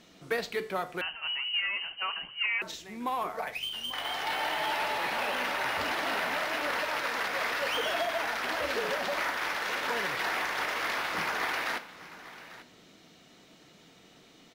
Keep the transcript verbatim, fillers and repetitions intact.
Best guitar player. Smart. Right.